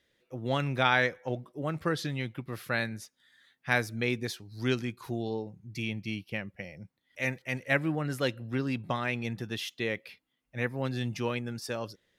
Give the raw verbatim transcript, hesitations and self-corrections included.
one guy or one person in your group of friends has made this really cool D and D campaign, and and everyone is like really buying into the shtick, and everyone's enjoying themselves.